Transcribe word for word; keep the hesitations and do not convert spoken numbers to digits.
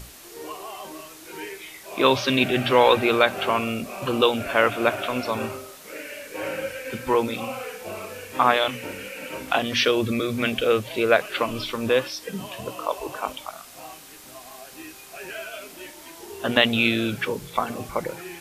You also need to draw the electron, the lone pair of electrons on the bromine ion, and show the movement of the electrons from this into the copper cation. And then you draw the final product.